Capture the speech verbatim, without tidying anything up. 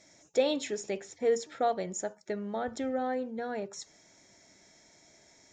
Dangerously exposed province of the Madurai Nayaks.